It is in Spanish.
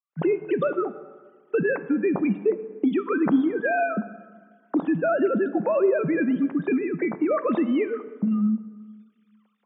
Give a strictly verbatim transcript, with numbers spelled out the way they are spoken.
C'est pas ça. Peut-être des fuiste y yo conseguí, o sea, usted estaba ya desocupado y al fin así usted me dijo que iba a conseguir.